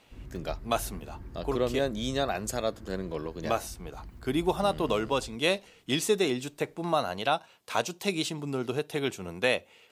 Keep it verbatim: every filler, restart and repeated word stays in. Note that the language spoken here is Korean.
든가. 맞습니다. 아, 그러면 이 년 안 살아도 되는 걸로 그냥. 맞습니다. 그리고 하나 음. 또 넓어진 게 일 세대 일 주택뿐만 아니라 다주택이신 분들도 혜택을 주는데